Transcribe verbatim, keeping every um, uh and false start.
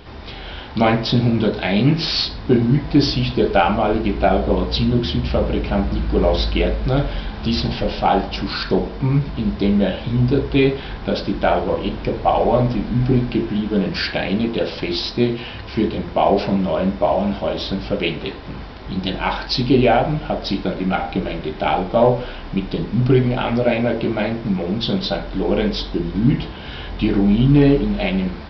neunzehnhunderteins bemühte sich der damalige Thalgauer Zinnoxidfabrikant Nikolaus Gärtner, diesen Verfall zu stoppen, indem er hinderte, dass die Thalgau-Ecker Bauern die übrig gebliebenen Steine der Feste für den Bau von neuen Bauernhäusern verwendeten. In den achtziger Jahren hat sich dann die Marktgemeinde Thalgau mit den übrigen Anrainergemeinden Mons und Sankt Lorenz bemüht, die Ruine in einem